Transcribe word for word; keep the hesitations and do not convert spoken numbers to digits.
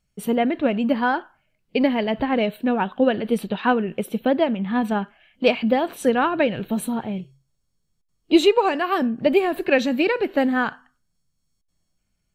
سلامة والدها إنها لا تعرف نوع القوى التي ستحاول الاستفادة من هذا لإحداث صراع بين الفصائل. يجيبها نعم، لديها فكرة جديرة بالثناء.